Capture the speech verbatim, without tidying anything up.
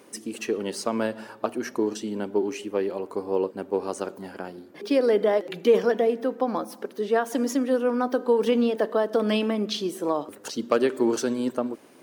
či oni sami, ať už kouří, nebo užívají alkohol, nebo hazardně hrají. Ti lidé, kdy hledají tu pomoc, protože já si myslím, že zrovna to kouření je takové to nejmenší zlo. V případě kouření tam